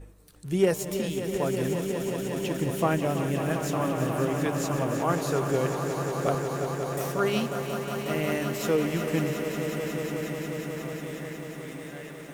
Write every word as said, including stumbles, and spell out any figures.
V S T plugin, which you can find on the internet. Some of them are very good, some of them aren't so good, but free, and so you can